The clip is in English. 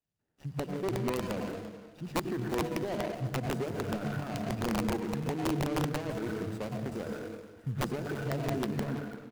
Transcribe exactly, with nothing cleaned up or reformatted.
But it is your budget. Get your voice today at Progressive dot com and join over twenty-eight million drivers who self-possess. Progressive Casualty Insurance.